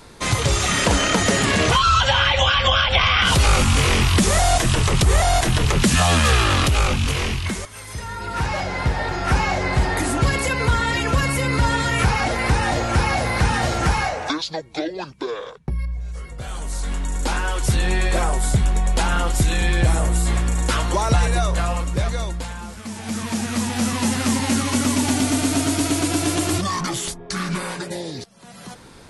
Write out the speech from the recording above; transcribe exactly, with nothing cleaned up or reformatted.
There's no going back. Bounce, bounce, bounce, bounce, bounce. I'm Why let go? Let go.